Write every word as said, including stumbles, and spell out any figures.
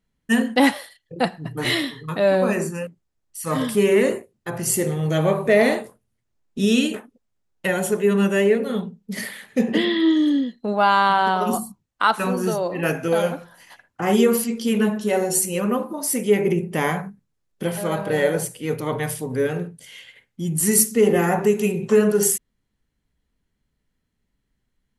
Fazer uma É, coisa. Só que a piscina não dava pé e ela sabia nadar e eu não. uau! Nossa, tão Afundou. Ah, desesperador. Aí eu fiquei naquela assim, eu não conseguia gritar para falar para elas ah, que eu estava me afogando e desesperada e tentando